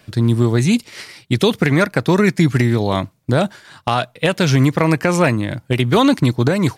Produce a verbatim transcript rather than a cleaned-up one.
это не вывозить. И тот пример, который ты привела, да, а это же не про наказание. Ребенок никуда не